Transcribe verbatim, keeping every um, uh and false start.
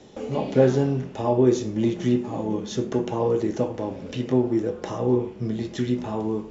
not present power is military power superpower they talk about people with the power military power